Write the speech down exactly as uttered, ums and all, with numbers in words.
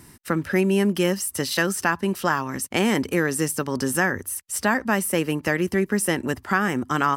From premium gifts to show-stopping flowers and irresistible desserts, start by saving thirty-three percent with Prime on all